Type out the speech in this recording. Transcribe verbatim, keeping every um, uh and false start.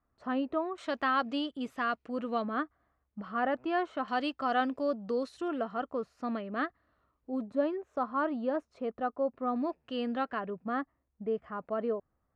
छैटौँ शताब्दी इसापूर्वमा भारतीय सहरीकरणको दोस्रो लहरको समयमा उज्जैन सहर यस क्षेत्रको प्रमुख केन्द्रका रूपमा देखा पऱ्यो।